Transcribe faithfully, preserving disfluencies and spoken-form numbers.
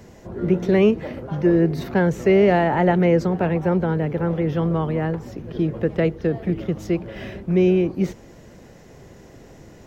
Déclin de, du français à, à la maison, par exemple, dans la grande région de Montréal, qui est peut-être plus critique. Mais ici,